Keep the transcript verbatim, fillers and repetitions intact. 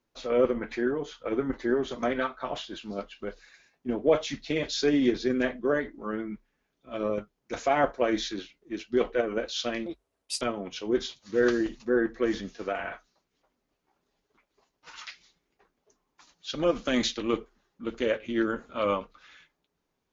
other materials, other materials that may not cost as much. But you know, what you can't see is in that great room, uh, the fireplace is is built out of that same stone, so it's very very pleasing to the eye. Some other things to look look at here. Uh,